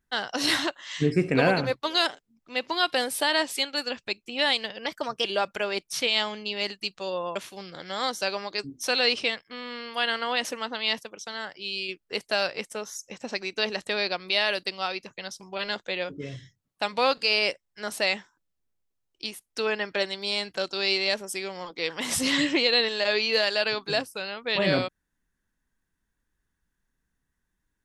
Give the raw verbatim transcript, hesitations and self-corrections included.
nada. O sea, ¿No hiciste como que me nada? pongo, me pongo a pensar así en retrospectiva y no, no es como que lo aproveché a un nivel tipo profundo, ¿no? O sea, como que solo dije, "Mm, bueno, no voy a ser más amiga de esta persona y esta, estos, estas actitudes las tengo que cambiar o tengo hábitos que no son buenos, pero Ok. tampoco que, no sé, y tuve un emprendimiento, tuve ideas así como que me sirvieran en la vida a largo plazo, ¿no? Pero Bueno,